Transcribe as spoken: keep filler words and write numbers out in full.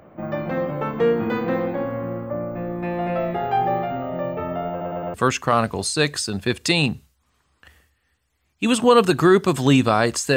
First Chronicles six and fifteen. He was one of the group of Levites that